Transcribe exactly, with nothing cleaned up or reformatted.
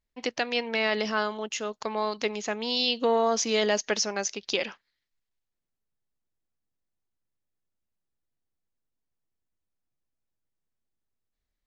También me he alejado mucho como de mis amigos y de las personas que quiero.